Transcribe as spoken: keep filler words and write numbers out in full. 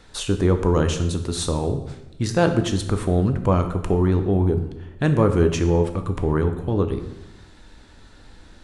of the operations of the soul is that which is performed by a corporeal organ and by virtue of a corporeal quality.